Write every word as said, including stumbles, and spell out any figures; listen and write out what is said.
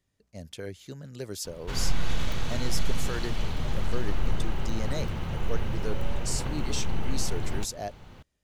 enter human liver cells and is converted, converted into D N A, according to the Swedish researchers at